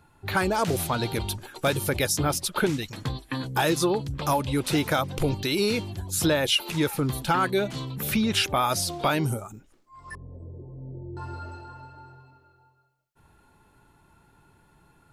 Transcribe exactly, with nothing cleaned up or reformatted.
keine Abo-Falle gibt, weil du vergessen hast zu kündigen. Also audiotheka.de slash vier fünf Tage. Viel Spaß beim Hören.